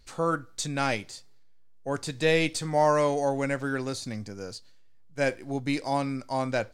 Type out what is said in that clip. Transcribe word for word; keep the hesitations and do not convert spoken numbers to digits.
per tonight or today, tomorrow, or whenever you're listening to this, that will be on, on that